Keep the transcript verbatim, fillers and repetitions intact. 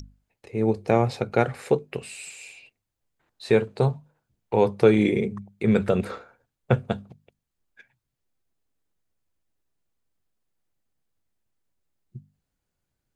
Te gustaba sacar fotos, ¿cierto? ¿O estoy inventando?